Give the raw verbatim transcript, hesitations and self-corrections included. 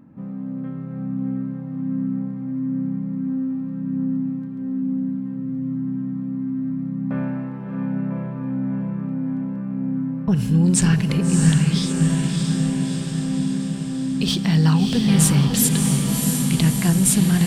Und nun sage dir innerlich, ich erlaube mir selbst, wieder ganz in meine